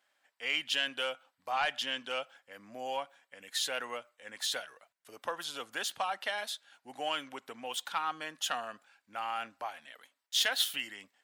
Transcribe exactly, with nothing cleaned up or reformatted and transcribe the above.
agender, bigender, and more, and et cetera, and et cetera. For the purposes of this podcast, we're going with the most common term, non-binary. Chest feeding